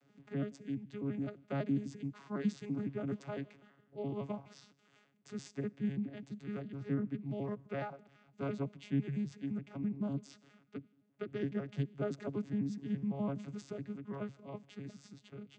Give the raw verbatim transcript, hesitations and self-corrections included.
Compared to doing it, that is increasingly going to take all of us to step in and to do that. You'll hear a bit more about those opportunities in the coming months. But, but there you go, keep those couple of things in mind for the sake of the growth of Jesus' church.